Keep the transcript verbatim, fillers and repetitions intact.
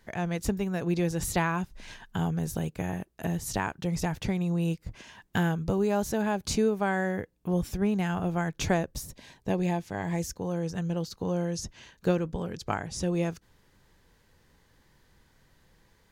Um, it's something that we do as a staff, um, as like a, a staff during staff training week. Um, but we also have two of our, well, three now of our trips that we have for our high schoolers and middle schoolers go to Bullard's Bar. So we have